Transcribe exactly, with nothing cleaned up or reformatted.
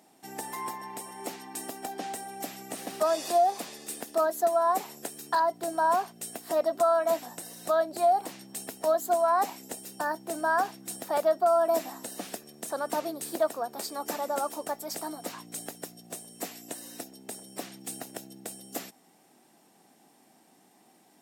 Bonjour, bonsoir, à demain, forever. Bonjour, bonsoir, à demain, forever. その度にひどく私の体は枯渇したのだ。